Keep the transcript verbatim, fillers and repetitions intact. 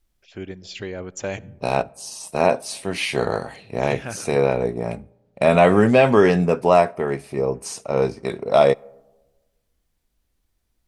Food industry, I would say. That's that's for sure. Yeah, I can Yeah. say that again. And I remember in the blackberry fields, I was I